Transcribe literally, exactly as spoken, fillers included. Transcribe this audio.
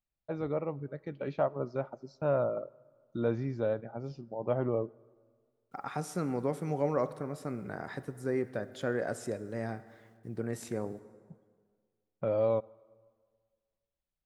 عايز اجرب هناك العيشه عامله ازاي، حاسسها لذيذه يعني، حاسس الموضوع حلو قوي. حاسس ان الموضوع فيه مغامرة اكتر، مثلا حتت زي بتاعت شرق اسيا اللي هي اندونيسيا و... اه